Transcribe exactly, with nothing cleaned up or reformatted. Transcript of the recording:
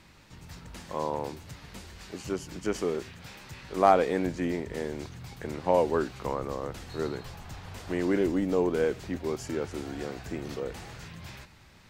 Um, it's just it's just a, a lot of energy and and hard work going on, really. I mean, we we know that people will see us as a young team, but